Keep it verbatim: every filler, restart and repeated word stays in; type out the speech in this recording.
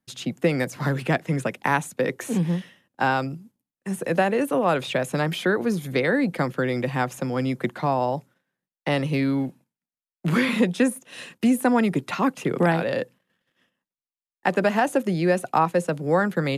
cheap thing. That's why we got things like Aspix. Mm-hmm. Um, that is a lot of stress. And I'm sure it was very comforting to have someone you could call and who would just be someone you could talk to about right. it. At the behest of the U S Office of War Information,